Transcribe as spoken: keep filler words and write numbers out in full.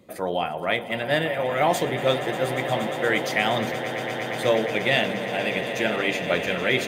for a while, right? And then it, or also because it doesn't become very challenging. So again, I think it's generation by generation.